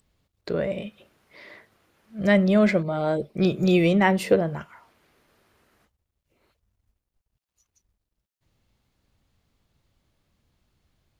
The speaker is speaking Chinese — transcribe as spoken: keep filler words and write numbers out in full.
对，那你有什么？你你云南去了哪儿？